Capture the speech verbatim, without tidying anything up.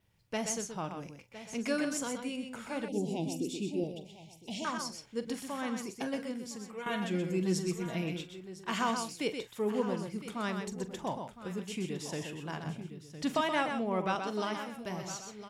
Bess of Hardwick, and go inside the incredible house that she built, a house that defines the elegance and grandeur of the Elizabethan age, a house fit for a woman who climbed to the top of the Tudor social ladder. To find out more about the life of Bess,